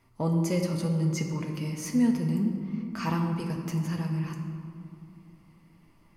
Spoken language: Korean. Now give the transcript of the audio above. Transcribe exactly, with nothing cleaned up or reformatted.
언제 젖었는지 모르게 스며드는 가랑비 같은 사랑을 한